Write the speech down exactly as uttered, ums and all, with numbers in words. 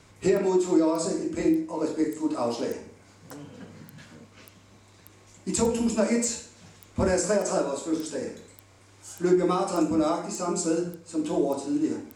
Her modtog jeg også et pænt og respektfuldt afslag. I to tusind og et, på deres treogtredive års fødselsdag, løb jeg maraton på nøjagtigt samme sted som to år tidligere.